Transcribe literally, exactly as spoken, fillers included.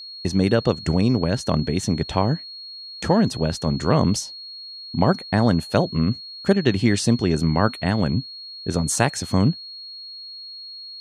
is made up of Dwayne West on bass and guitar, Torrance West on drums, Mark Allen Felton, credited here simply as Mark Allen, is on saxophone,